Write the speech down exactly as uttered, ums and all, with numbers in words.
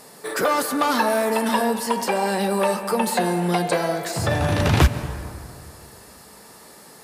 Cross my heart and hope to die. Welcome to my dark side.